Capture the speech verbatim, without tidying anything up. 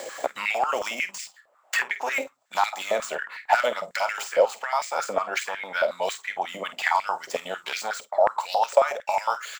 More leads, typically, not the answer. Having a better sales process and understanding that most people you encounter within your business are qualified, are